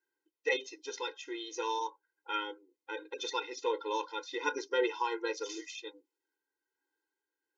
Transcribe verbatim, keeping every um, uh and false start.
dated, just like trees are, um, and, and just like historical archives. So you have this very high resolution